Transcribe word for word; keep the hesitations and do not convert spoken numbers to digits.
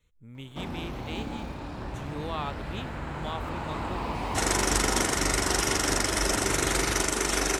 मिगी मेद नेईं ही जे ओह् आदमी माफी मंग्गोग।